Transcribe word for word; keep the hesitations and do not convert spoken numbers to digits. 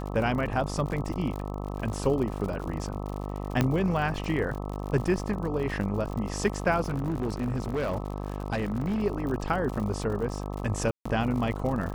that I might have something to eat, and solely for that reason. And when last year, a distant relation left me six thousand rubles in his will, I immediately retired from the service and settled down in my corner.